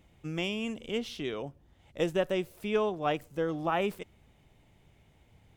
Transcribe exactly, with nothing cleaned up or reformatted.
The main issue is that they feel like their life